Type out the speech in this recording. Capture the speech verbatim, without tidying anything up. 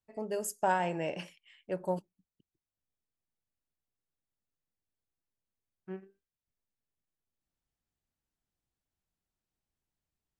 com Deus Pai, né? Eu confundo.